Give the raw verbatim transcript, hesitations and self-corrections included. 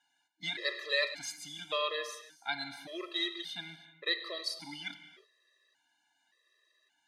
Ihr erklärtes Ziel war es, einen vorgeblichen, rekonstruierten